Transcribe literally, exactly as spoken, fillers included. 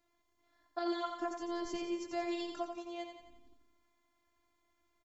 A lot of customers say it's very inconvenient.